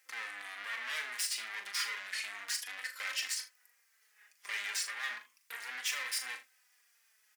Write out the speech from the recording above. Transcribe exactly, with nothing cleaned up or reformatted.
полную нормальность его душевных и умственных качеств. По ее словам, замечалось не